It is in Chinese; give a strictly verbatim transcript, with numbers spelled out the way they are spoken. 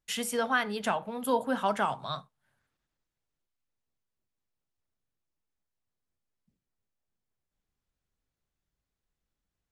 实习的话，你找工作会好找吗？